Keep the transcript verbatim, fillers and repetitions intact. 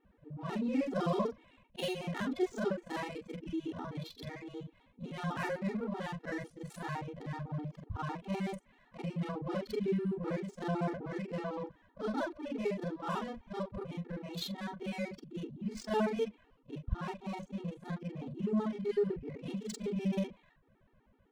one year old, and I'm just so excited to be on this journey. You know, I remember when I first decided that I wanted to podcast, I didn't know what to do, where to start, where to go, but luckily there's a lot of helpful information out there to get you started. If podcasting is something that you want to do, if you're interested in it,